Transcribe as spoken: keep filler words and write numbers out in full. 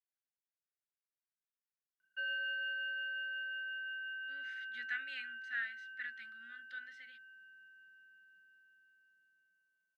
Uf, yo también, ¿sabes? Pero tengo un montón de series.